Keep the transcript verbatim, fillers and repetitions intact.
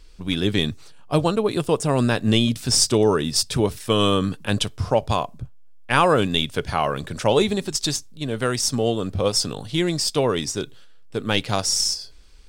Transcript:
we live in. I wonder what your thoughts are on that need for stories to affirm and to prop up our own need for power and control, even if it's just, you know, very small and personal. Hearing stories that, that make us